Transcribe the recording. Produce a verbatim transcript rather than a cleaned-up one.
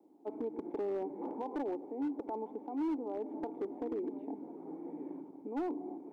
Вот некоторые вопросы, потому что со мной называется портрет царевича. Ну,